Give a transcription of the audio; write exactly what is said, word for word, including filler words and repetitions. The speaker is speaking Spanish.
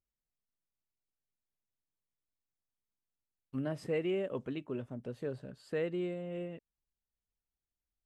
Una serie o película fantasiosa. Serie.